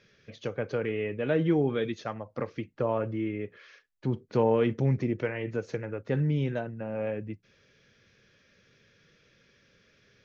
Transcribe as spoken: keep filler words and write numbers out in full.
ex giocatori della Juve, diciamo, approfittò di tutti i punti di penalizzazione dati al Milan, eh, di